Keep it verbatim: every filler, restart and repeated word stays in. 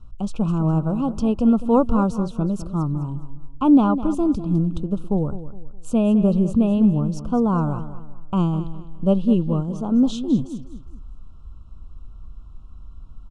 Esdra, however, had taken the four parcels from his comrade, and now presented him to the four, saying that his name was Kalara, and that he was a machinist.